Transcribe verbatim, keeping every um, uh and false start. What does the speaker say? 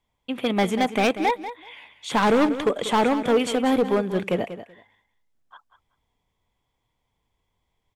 في المدينة بتاعتنا شعرهم تو... شعرهم طويل شبه ريبونزل كده.